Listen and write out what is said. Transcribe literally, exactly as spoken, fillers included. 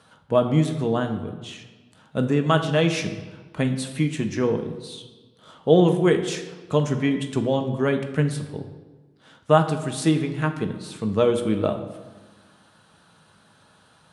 by musical language, and the imagination paints future joys, all of which contribute to one great principle, that of receiving happiness from those we love.